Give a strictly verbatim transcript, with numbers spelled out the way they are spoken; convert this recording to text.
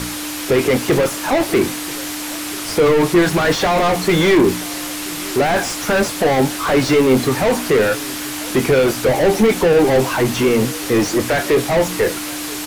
They can keep us healthy. So here's my shout out to you. Let's transform hygiene into healthcare, because the ultimate goal of hygiene is effective healthcare.